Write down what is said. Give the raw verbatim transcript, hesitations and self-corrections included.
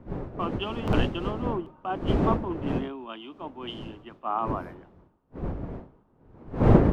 ဟောပြောလို့ရတယ်ကျွန်တော်တို့ပါတီမှတ်ပုံတင်လဲဟိုကရွေးကောက်ပွဲကြီးရပါပါတယ်